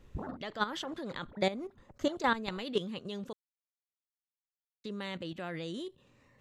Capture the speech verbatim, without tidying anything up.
đã có sóng thần ập đến, khiến cho nhà máy điện hạt nhân Fukushima bị rò rỉ.